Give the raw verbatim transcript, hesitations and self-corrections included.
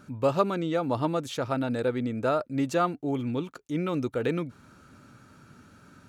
ಬಹಮನಿಯ ಮಹಮದ್ ಷಹನ ನೆರವಿನಿಂದ Nizam wool milk ಇನ್ನೊಂದು ಕಡೆ ನುಗ್ಗಿದರು.